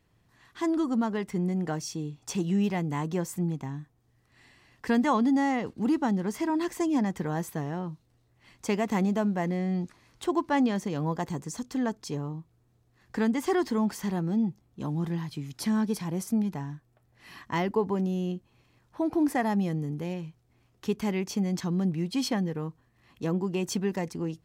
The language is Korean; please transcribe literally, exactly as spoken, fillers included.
한국 음악을 듣는 것이 제 유일한 낙이었습니다. 그런데 어느 날 우리 반으로 새로운 학생이 하나 들어왔어요. 제가 다니던 반은 초급반이어서 영어가 다들 서툴렀지요. 그런데 새로 들어온 그 사람은 영어를 아주 유창하게 잘했습니다. 알고 보니 홍콩 사람이었는데 기타를 치는 전문 뮤지션으로 영국에 집을 가지고 있고